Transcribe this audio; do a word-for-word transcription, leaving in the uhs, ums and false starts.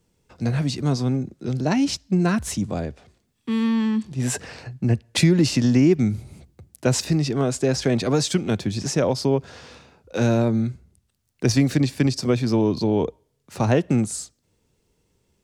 Und dann habe ich immer so einen, so einen leichten Nazi-Vibe. Mm. Dieses natürliche Leben, das finde ich immer sehr strange. Aber es stimmt natürlich. Es ist ja auch so, ähm, deswegen finde ich, find ich zum Beispiel so, so Verhaltens-